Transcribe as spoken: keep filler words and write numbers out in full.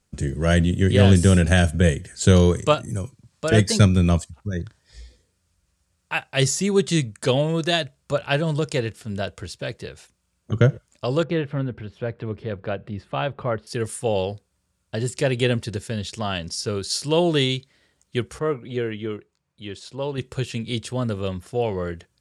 to, right? You're, yes. you're only doing it half baked. So, but, you know, but take something off your plate. I, I see what you're going with that, but I don't look at it from that perspective. Okay. I'll look at it from the perspective, okay, I've got these five carts that are full. I just got to get them to the finish line. So slowly, you're, pro, you're, you're, you're slowly pushing each one of them forward